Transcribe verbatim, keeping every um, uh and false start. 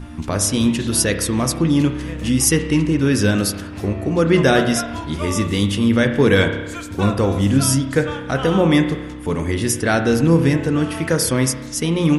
Um paciente do sexo masculino de setenta e dois anos com comorbidades e residente em Ivaiporã. Quanto ao vírus Zika, até o momento foram registradas noventa notificações sem nenhum